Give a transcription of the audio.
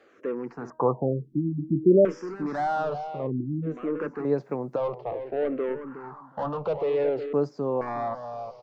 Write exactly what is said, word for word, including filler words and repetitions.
de muchas cosas. Y si tú las miras normales, nunca te habías preguntado el trasfondo o nunca te habías puesto a